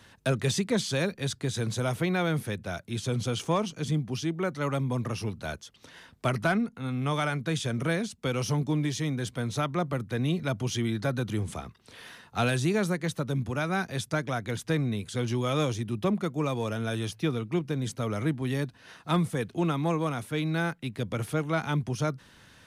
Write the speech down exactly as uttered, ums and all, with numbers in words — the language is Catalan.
El que sí que és cert és que sense la feina ben feta i sense esforç és impossible treure'n bons resultats. Per tant, no garanteixen res, però són condició indispensable per tenir la possibilitat de triomfar. A les lligues d'aquesta temporada està clar que els tècnics, els jugadors i tothom que col·labora en la gestió del Club Tenis Taula Ripollet han fet una molt bona feina i que per fer-la han posat